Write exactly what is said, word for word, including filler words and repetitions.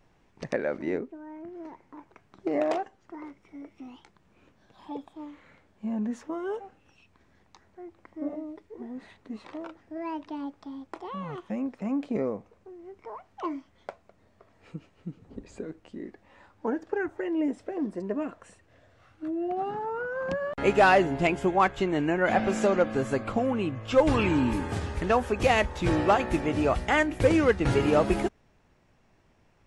I love you. Yeah. Yeah, this one? This one? Oh, thank, thank you. You're so cute. Well, let's put our friendliest friends in the box. Hey guys, and thanks for watching another episode of the Zacconi Jolies. And don't forget to like the video and favorite the video because